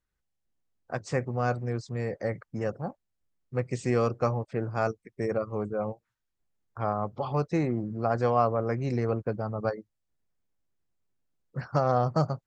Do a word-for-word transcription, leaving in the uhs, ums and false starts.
अक्षय कुमार ने उसमें एक्ट किया था। मैं किसी और का हूँ फिलहाल कि तेरा हो जाऊं। हाँ, बहुत ही लाजवाब, अलग ही लेवल का गाना भाई। हाँ।